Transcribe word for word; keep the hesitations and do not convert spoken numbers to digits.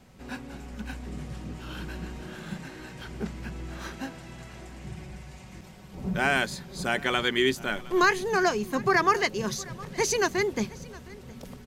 Ash, sácala de mi vista. Marsh no lo hizo, por amor de Dios. Es inocente.